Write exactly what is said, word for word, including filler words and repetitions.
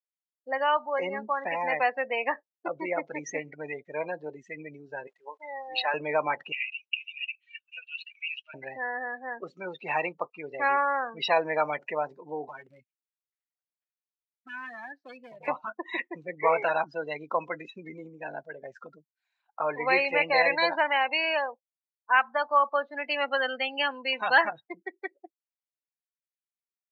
लगाओ बोलियां, कौन कितने पैसे देगा। अभी आप रिसेंट में देख रहे हो ना, जो रिसेंट में न्यूज आ रही थी वो विशाल मेगा मार्ट की हायरिंग की गई, मतलब जो उसके मेस बन रहे हैं हाँ, हाँ, हाँ. उसमें उसकी हायरिंग पक्की हो जाएगी हाँ. विशाल मेगा मार्ट के बाद वो गार्ड में हाँ यार सही कह रहे हो। इनफैक्ट बहुत आराम से हो जाएगी, कंपटीशन भी नहीं निकालना पड़ेगा इसको। तो ऑलरेडी वही मैं कह रही हूँ ना, समय अभी आपदा को अपॉर्चुनिटी में बदल देंगे हम भी इस बार।